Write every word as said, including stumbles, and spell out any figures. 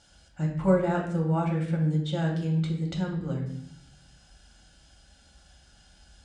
I poured out the water from the jug into the tumbler.